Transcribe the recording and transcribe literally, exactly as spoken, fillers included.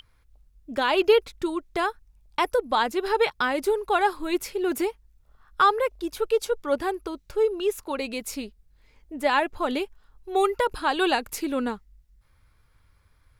Guided ট্যুরটা এত বাজেভাবে আয়োজন করা হয়েছিল যে আমরা কিছু কিছু প্রধান তথ্যই মিস করে গেছি, যার ফলে মনটা ভালো লাগছিল না।